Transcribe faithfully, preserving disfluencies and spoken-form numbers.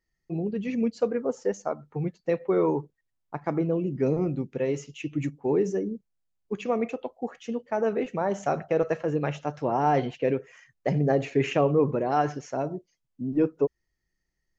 o mundo diz muito sobre você, sabe? Por muito tempo eu acabei não ligando pra esse tipo de coisa e ultimamente eu tô curtindo cada vez mais, sabe? Quero até fazer mais tatuagens, quero terminar de fechar o meu braço, sabe? E eu tô